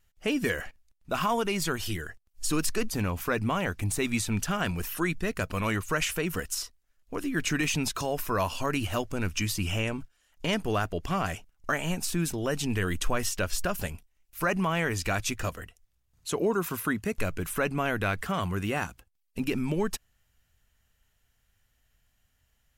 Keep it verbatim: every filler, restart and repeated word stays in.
Hey there. The holidays are here, so it's good to know Fred Meyer can save you some time with free pickup on all your fresh favorites. Whether your traditions call for a hearty helping of juicy ham, ample apple pie, or Aunt Sue's legendary twice-stuffed stuffing, Fred Meyer has got you covered. So order for free pickup at fred meyer dot com or the app and get more time.